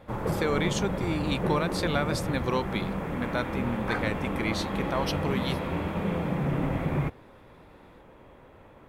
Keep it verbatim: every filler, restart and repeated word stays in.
Θεωρείς ότι η εικόνα της Ελλάδας στην Ευρώπη μετά την δεκαετή κρίση και τα όσα προηγήθηκαν